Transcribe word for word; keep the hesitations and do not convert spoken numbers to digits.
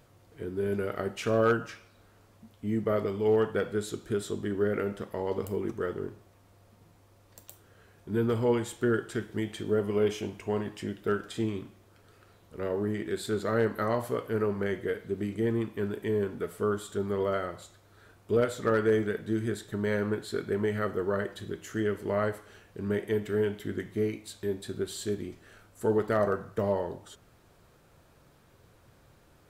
And then uh, I charge you by the Lord that this epistle be read unto all the holy brethren. And then the Holy Spirit took me to Revelation twenty-two thirteen. And I'll read. It says, I am Alpha and Omega, the beginning and the end, the first and the last. Blessed are they that do his commandments, that they may have the right to the tree of life, and may enter in through the gates into the city. For without are dogs.